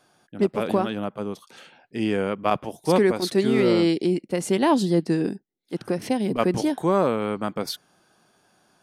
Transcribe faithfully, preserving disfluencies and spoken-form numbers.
Il n'y en, en a pas d'autres. Et euh, bah, pourquoi ? Parce que le parce contenu que, est, est assez large, il y a de, il y a de quoi faire, il y a de bah, quoi pourquoi dire. Pourquoi euh, bah, Parce